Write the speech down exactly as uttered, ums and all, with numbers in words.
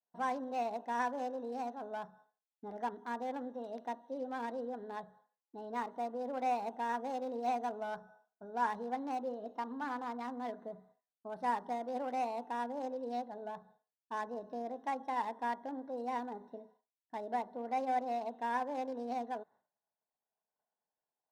പായിന്റെ കാവേലിയേകള്ള നരകം അതിലും തീ കത്തി മാറിയുന്നാൽ നൈനാർ കബീറുടെ കാവേലിയേകള്ള അല്ലാഹി വന്നബി തമ്മാണ് ഞങ്ങൾക്ക് ഓഷ കബീറുടെ കാവേലിയേകള്ള ആകെ ചേറിക്കാഴ്ച കാട്ടും ഖിയാമത്തിൽ കൈബത്തുടയോരെ കാവേലിയേകള്ള